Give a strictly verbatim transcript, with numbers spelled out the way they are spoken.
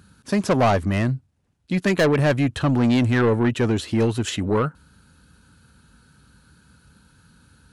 Saints alive, man. Do you think I would have you tumbling in here over each other's heels if she were?